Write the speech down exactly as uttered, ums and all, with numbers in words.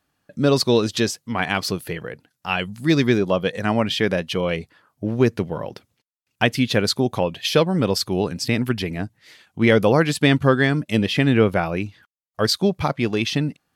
Middle school is just my absolute favorite. I really, really love it, and I want to share that joy with the world. I teach at a school called Shelburne Middle School in Stanton, Virginia. We are the largest band program in the Shenandoah Valley. Our school population